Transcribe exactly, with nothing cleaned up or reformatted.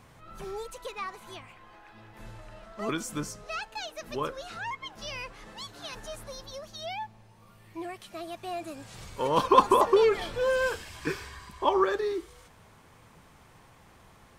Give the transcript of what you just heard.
I need to get out of here. What is this? That guy's a victory harbinger. We can't just leave you here. Nor can I abandon. Oh, shit! Already?